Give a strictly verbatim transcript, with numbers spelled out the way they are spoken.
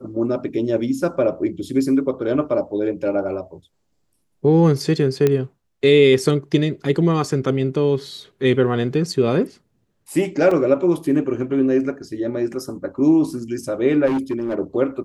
como una pequeña visa para, inclusive siendo ecuatoriano, para poder entrar a Galápagos. Oh, en serio, en serio. Eh, son, tienen, hay como asentamientos eh, permanentes, ciudades. Sí, claro, Galápagos tiene, por ejemplo, una isla que se llama Isla Santa Cruz, Isla Isabela, ellos tienen aeropuerto,